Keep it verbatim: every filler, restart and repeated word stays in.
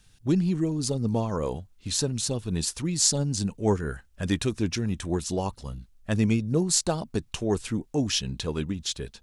When he rose on the morrow, he set himself and his three sons in order, and they took their journey towards Lochlann, and they made no stop but tore through ocean till they reached it.